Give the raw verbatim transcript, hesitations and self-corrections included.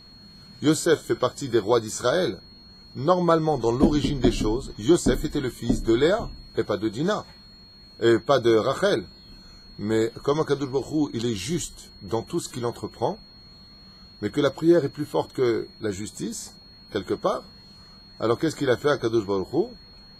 Yosef fait partie des rois d'Israël. Normalement, dans l'origine des choses, Yosef était le fils de Léa, et pas de Dina, et pas de Rachel. Mais comme Akadosh Baruch Hu, il est juste dans tout ce qu'il entreprend, mais que la prière est plus forte que la justice, quelque part, alors qu'est-ce qu'il a fait Akadosh Baruch Hu?